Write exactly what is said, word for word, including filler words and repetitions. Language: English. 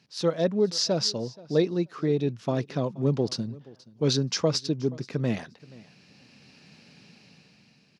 Sir Edward Cecil, lately created Viscount Wimbledon, was entrusted with the command.